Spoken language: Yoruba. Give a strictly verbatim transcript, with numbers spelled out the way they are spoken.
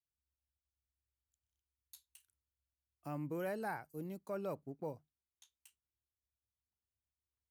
Ọ̀nbúrẹ́là oní kọ́lọ̀ púpọ̀.